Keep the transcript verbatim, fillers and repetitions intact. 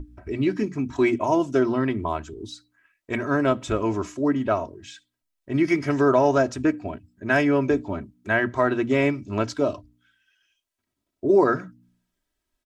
and you can complete all of their learning modules and earn up to over forty dollars. And you can convert all that to Bitcoin. And now you own Bitcoin. Now you're part of the game, and let's go. Or